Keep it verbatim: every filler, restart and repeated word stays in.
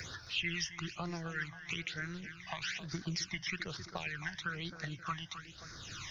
She is the honorary patron of the Institute of Biomatter and Politics.